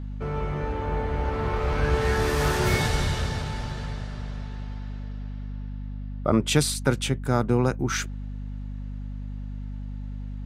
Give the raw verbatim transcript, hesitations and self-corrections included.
Pan Chester čeká dole už